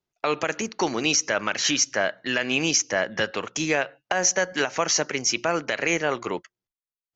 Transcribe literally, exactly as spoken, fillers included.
El Partit Comunista Marxista-Leninista de Turquia ha estat la força principal darrere el grup.